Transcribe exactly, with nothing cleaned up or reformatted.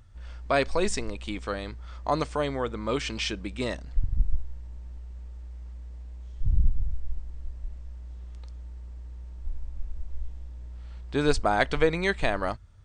by placing a keyframe on the frame where the motion should begin. Do this by activating your camera,